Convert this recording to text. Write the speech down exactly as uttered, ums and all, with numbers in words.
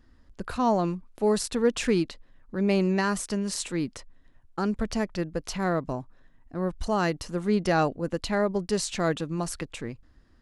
The column, forced to retreat, remained massed in the street, unprotected but terrible, and replied to the redoubt with a terrible discharge of musketry.